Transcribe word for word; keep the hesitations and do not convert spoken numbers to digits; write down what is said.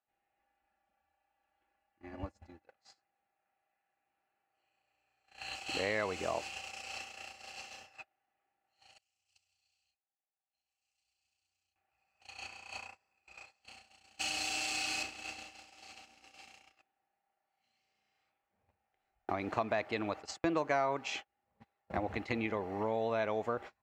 And let's do this. There we go. Now we can come back in with the spindle gouge, and we'll continue to roll that over.